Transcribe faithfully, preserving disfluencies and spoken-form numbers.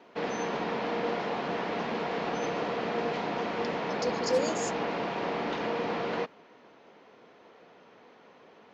And if it is,